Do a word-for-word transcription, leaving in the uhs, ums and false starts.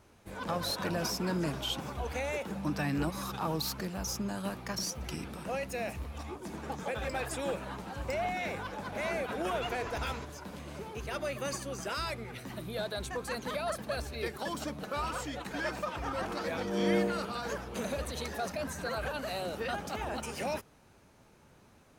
Ausgelassene Menschen. Okay. Und ein noch ausgelassenerer Gastgeber. Leute, hört mir mal zu. Hey, hey, Ruhe, verdammt. Ich habe euch was zu sagen. Ja, dann spuck's endlich aus, Percy. Der große Percy Clifford möchte eine Rede halten. Hört sich jedenfalls ganz danach an, Al. Und ich hoffe...